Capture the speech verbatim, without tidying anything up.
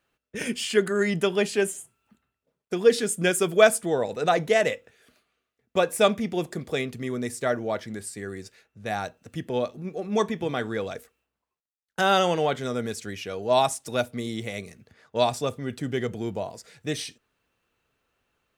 sugary, delicious deliciousness of Westworld, and I get it. But some people have complained to me when they started watching this series that the people, more people in my real life, I don't want to watch another mystery show. Lost left me hanging. Lost left me with too big of blue balls. This sh-